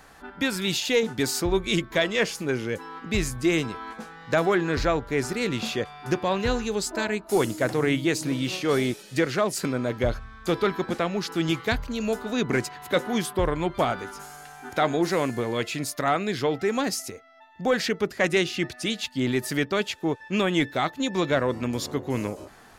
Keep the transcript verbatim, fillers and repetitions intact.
Без вещей, без слуги и, конечно же, без денег. Довольно жалкое зрелище дополнял его старый конь, который, если еще и держался на ногах, то только потому, что никак не мог выбрать, в какую сторону падать. К тому же он был очень странной желтой масти, больше подходящей птичке или цветочку, но никак не благородному скакуну.